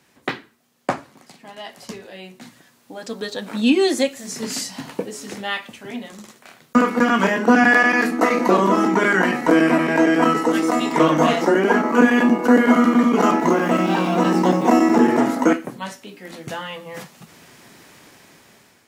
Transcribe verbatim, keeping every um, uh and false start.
Let's try that to a little bit of music. This is this is Mac Training. Come and last, they come very fast. Come on, tripling through the plains. My speakers are dying here.